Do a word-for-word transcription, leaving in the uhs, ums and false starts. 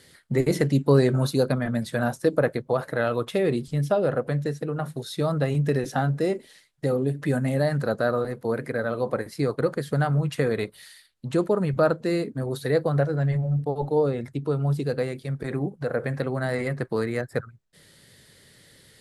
de ese tipo de música que me mencionaste para que puedas crear algo chévere. Y quién sabe, de repente hacer una fusión de ahí interesante, te vuelves pionera en tratar de poder crear algo parecido. Creo que suena muy chévere. Yo por mi parte me gustaría contarte también un poco el tipo de música que hay aquí en Perú. De repente alguna de ellas te podría servir.